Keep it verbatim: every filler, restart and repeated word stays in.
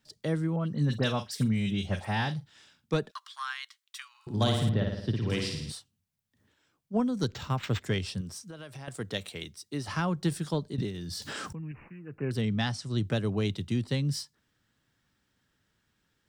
everyone in the DevOps community have had, but applied to life and death situations. One of the top frustrations that I've had for decades is how difficult it is when we see that there's a massively better way to do things,